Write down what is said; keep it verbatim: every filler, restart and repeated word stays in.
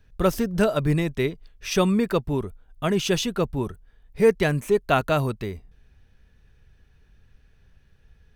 प्रसिद्ध अभिनेते शम्मी कपूर आणि शशी कपूर हे त्यांचे काका होते.